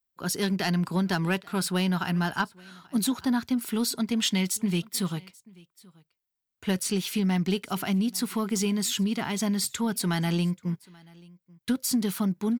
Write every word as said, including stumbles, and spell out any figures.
aus irgendeinem Grund am Red Cross Way noch einmal ab und suchte nach dem Fluss und dem schnellsten Weg zurück. Plötzlich fiel mein Blick auf ein nie zuvor gesehenes schmiedeeisernes Tor zu meiner Linken. Dutzende von bunt